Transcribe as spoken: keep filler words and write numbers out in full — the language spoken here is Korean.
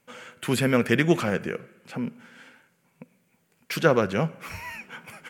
두세 명 데리고 가야 돼요. 참 추잡하죠?